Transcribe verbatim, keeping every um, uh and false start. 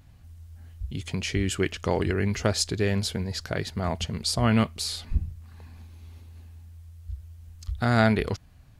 You can choose which goal you're interested in, so in this case MailChimp signups, and it'll